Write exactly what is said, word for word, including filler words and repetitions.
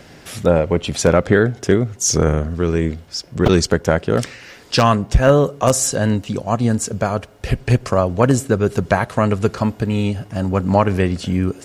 uh, what you've set up here too. It's uh, really, really spectacular. John, tell us and the audience about Pipra. What is the the background of the company and what motivated you